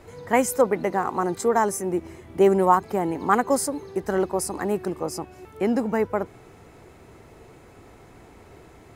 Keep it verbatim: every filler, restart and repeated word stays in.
క్రైస్తవ బిడ్డగా మనం చూడాల్సింది దేవుని వాక్యాన్ని మన కోసం, ఇతరుల కోసం, అనేకుల కోసం. ఎందుకు భయపడ